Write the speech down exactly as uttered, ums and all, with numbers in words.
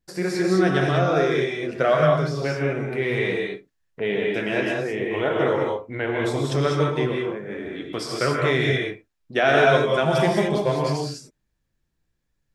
estoy recibiendo una llamada del trabajo, entonces voy a tener que eh, terminar de colgar, pero me gustó mucho hablar contigo. Eh, y pues espero que ya cuando tengamos tiempo, pues vamos